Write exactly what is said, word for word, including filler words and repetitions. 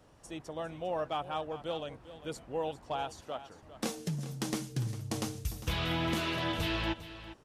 to learn more about how we're building this world-class structure.